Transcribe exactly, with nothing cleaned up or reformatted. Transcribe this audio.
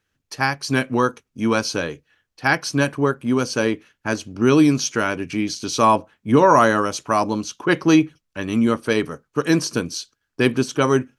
Tax Network U S A. Tax Network U S A has brilliant strategies to solve your I R S problems quickly and in your favor. For instance, they've discovered